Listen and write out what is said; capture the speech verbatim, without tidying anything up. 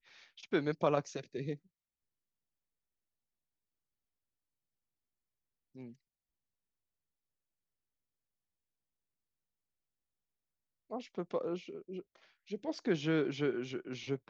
Je peux même pas l'accepter. Hmm. Non, je peux pas. Je, je, je pense que je, je, je, je